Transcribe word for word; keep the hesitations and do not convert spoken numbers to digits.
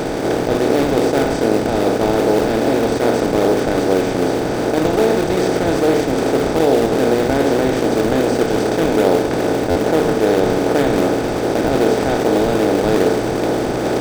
of the Anglo-Saxon uh, Bible and Anglo-Saxon Bible translations. And the way that these translations took hold in the imaginations of men such as Tyndale, uh, Coverdale, Cranmer, and others half a millennium later.